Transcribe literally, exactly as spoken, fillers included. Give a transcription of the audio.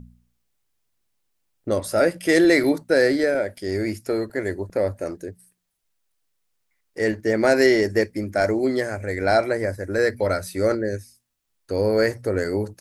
No, ¿sabes qué le gusta a ella? Que he visto yo que le gusta bastante. El tema de, de pintar uñas, arreglarlas y hacerle decoraciones. Todo esto le gusta.